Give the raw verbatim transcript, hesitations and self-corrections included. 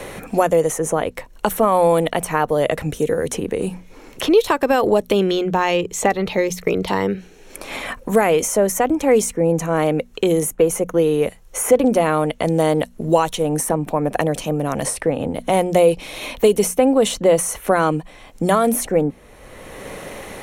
whether this is like a phone, a tablet, a computer, or T V. Can you talk about what they mean by sedentary screen time? Right. So sedentary screen time is basically sitting down and then watching some form of entertainment on a screen. And they they distinguish this from non-screen.